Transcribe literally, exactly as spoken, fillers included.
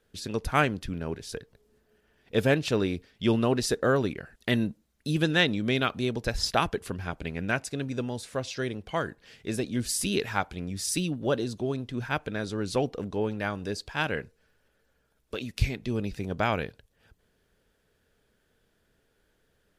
single time to notice it. Eventually, you'll notice it earlier. And even then, you may not be able to stop it from happening. And that's going to be the most frustrating part, is that you see it happening. You see what is going to happen as a result of going down this pattern. But you can't do anything about it.